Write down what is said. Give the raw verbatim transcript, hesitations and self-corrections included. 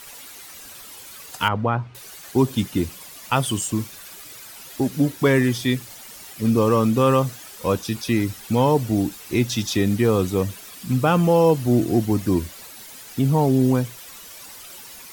agba, okike, asụsụ, okpukperechi, ndọrọ ndọrọ ọchịchị ma ọ bụ echiche ndị ọzọ, mba ma ọ bụ obodo, ihe onwunwe,